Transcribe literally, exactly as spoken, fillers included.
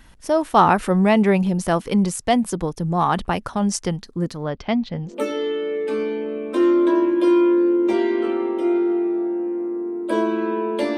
So far from rendering himself indispensable to Maud by constant little attentions,